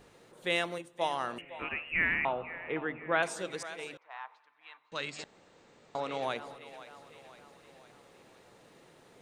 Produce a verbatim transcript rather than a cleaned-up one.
family farm, a regressive estate tax to be in place in Illinois.